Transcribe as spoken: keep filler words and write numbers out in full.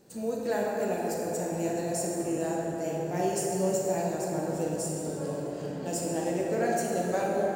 Es muy claro que la responsabilidad de la seguridad del país no está en las manos del Instituto Nacional Electoral. Sin embargo,